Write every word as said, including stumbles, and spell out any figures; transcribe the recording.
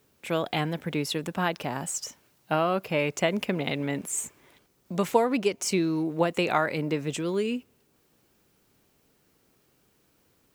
and the producer of the podcast. Okay, Ten Commandments. Before we get to what they are individually,